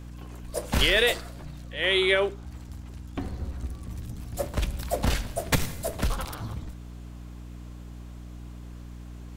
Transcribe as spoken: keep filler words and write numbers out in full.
Get it. There you go.